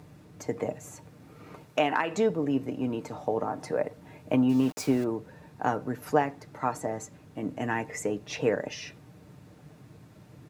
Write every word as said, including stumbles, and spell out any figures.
to this. And I do believe that you need to hold on to it, and you need to uh, reflect, process, and, and I say cherish